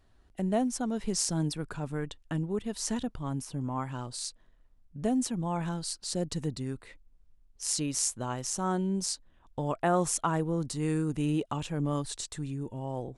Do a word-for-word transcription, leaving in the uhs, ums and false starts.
And then some of his sons recovered, and would have set upon Sir Marhaus. Then Sir Marhaus said to the Duke, Cease thy sons, or else I will do the uttermost to you all.